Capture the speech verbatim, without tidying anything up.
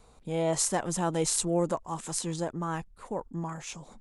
Yes, that was how they swore the officers at my court-martial.